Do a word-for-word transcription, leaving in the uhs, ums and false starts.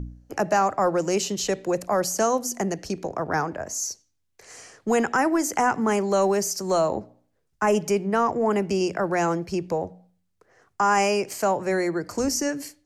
about our relationship with ourselves and the people around us. When I was at my lowest low, I did not want to be around people. I felt very reclusive.